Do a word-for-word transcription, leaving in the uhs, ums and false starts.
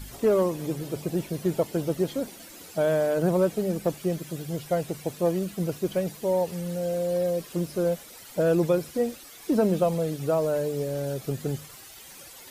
takiego bezpieczaliśmy kilka przejść dla pieszych. Rewelacyjnie został przyjęty przez mieszkańców poprawić bezpieczeństwo przy ulicy Lubelskiej i zamierzamy iść dalej tym, tym